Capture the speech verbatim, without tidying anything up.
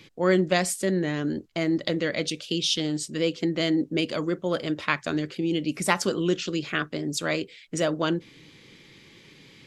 or invest in them and, and their education so that they can then make a ripple impact on their community. Because that's what literally happens, right? Is that one